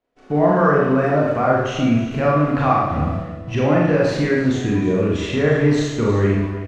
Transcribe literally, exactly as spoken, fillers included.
Former Atlanta Fire Chief Kelvin Cochran joined us here in the studio to share his story